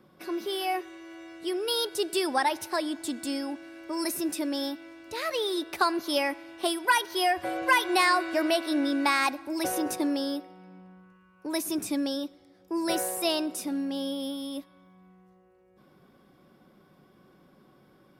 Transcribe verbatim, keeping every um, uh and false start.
Come here. You need to do what I tell you to do. Listen to me. Daddy, come here. Hey, right here, right now. You're making me mad. Listen to me. Listen to me. Listen to me.